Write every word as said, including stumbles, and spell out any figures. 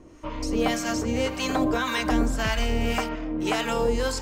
Si es así de ti nunca me cansaré. Y al oído